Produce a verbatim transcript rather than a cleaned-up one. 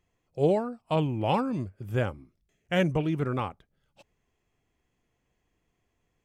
or alarm them. And believe it or not,